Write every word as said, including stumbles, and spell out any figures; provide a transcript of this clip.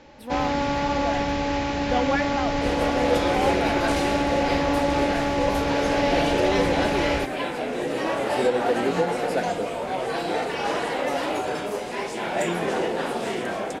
What's wrong? Don't worry about it. Exacto.